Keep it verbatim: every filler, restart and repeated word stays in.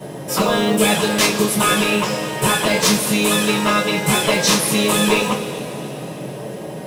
Go and grab the ankles, mommy. Pop that juicy on me, mommy. Pop that juicy on me.